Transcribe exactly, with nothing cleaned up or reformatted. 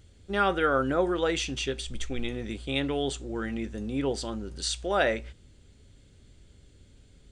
Now, there are no relationships between any of the handles or any of the needles on the display.